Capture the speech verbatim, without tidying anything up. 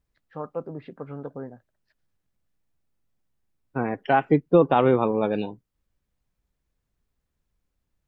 শহরটা তো বেশি পছন্দ করি না। হ্যাঁ, ট্রাফিক তো কারোই ভালো লাগে না।